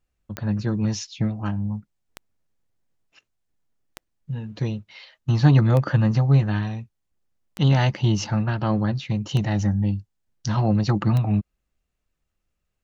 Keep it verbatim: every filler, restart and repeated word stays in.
我可能就有点死循环了。嗯，对，你说有没有可能就未来 A I 可以强大到完全替代人类，然后我们就不用工